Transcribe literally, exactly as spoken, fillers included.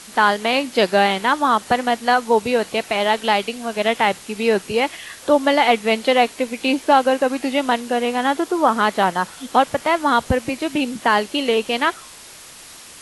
नैनीताल में एक जगह है ना, वहाँ पर मतलब वो भी होती है, पैराग्लाइडिंग वगैरह टाइप की भी होती है। तो मतलब एडवेंचर एक्टिविटीज़ का अगर कभी तुझे मन करेगा ना तो तू वहाँ जाना। और पता है वहाँ पर भी जो भीमताल की लेक है ना,